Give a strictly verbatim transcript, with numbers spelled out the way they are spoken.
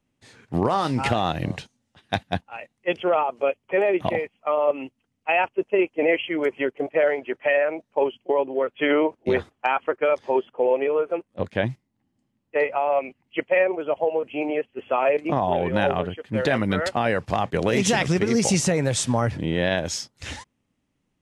Ron Kind. Uh, I, it's Rob, but in any oh. case, um, I have to take an issue with your comparing Japan post-World War Two with yeah. Africa post-colonialism. Okay. They, um, Japan was a homogeneous society. Oh, now to condemn an entire population. Exactly, but at least he's saying they're smart. Yes.